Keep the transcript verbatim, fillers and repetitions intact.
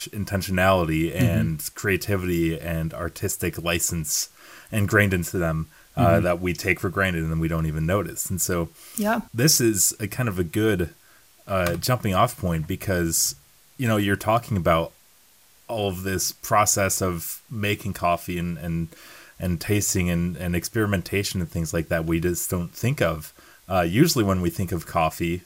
intentionality and mm-hmm. creativity and artistic license ingrained into them uh, mm-hmm. that we take for granted and then we don't even notice. And so yeah. this is a kind of a good uh, jumping off point because, you know, you're talking about all of this process of making coffee and, and, and tasting and, and experimentation and things like that we just don't think of. Uh, usually when we think of coffee,